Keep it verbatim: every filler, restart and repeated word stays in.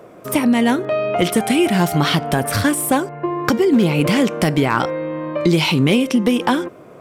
استعملها لتطهيرها في محطات خاصة قبل ما يعيدها للطبيعة لحماية البيئة